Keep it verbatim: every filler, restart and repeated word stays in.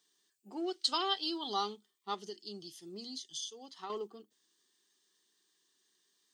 Goed twa iuwen lang hawwe der yn dy famyljes in soad houliken oerlêst.